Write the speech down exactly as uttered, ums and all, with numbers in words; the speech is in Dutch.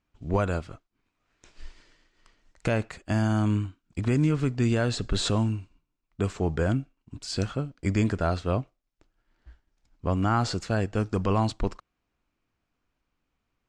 whatever. Kijk, um, ik weet niet of ik de juiste persoon ervoor ben, om te zeggen. Ik denk het haast wel. Want naast het feit dat ik de Balans podcast